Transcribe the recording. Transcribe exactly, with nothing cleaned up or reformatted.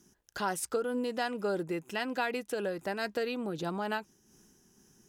खास करून निदान गर्देंतल्यान गाडी चलयतना तरी म्हज्या मनाक